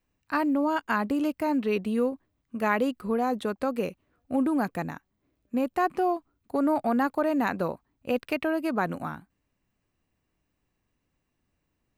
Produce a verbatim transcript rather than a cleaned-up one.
ᱟᱨ ᱱᱚᱣᱟ ᱟᱹᱰᱤ ᱞᱮᱠᱟᱱ ᱨᱮᱰᱤᱭᱳ, ᱜᱟᱹᱰᱤ ᱜᱷᱳᱲᱟ ᱡᱚᱛᱚ ᱜᱮ ᱩᱰᱩᱝ ᱟᱠᱟᱱᱟ ᱾ ᱱᱮᱛᱟᱨ ᱫᱚ ᱠᱳᱱᱳ ᱚᱱᱟ ᱠᱚᱨᱮᱱᱟᱜ ᱫᱚ ᱮᱴᱠᱮᱴᱚᱬᱮ ᱜᱮ ᱵᱟᱹᱱᱩᱜᱼᱟ ᱾